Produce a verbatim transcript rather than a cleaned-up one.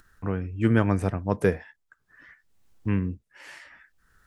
유명한 사람 어때? 음.